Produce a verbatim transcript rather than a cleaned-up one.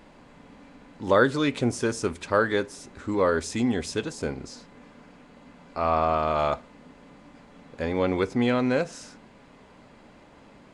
largely consists of targets who are senior citizens. Uh, anyone with me on this?